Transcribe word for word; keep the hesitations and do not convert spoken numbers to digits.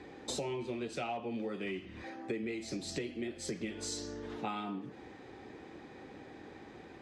songs on this album where they they made some statements against um,